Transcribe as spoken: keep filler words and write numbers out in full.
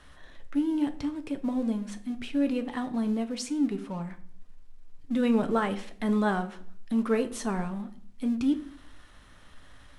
bringing out delicate moldings and purity of outline never seen before, doing what life and love and great sorrow and deep